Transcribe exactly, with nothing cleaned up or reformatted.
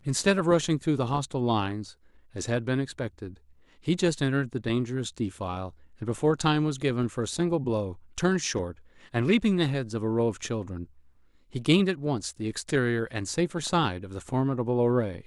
Instead of rushing through the hostile lines, as had been expected, he just entered the dangerous defile, and before time was given for a single blow, turned short, and leaping the heads of a row of children, he gained at once the exterior and safer side of the formidable array.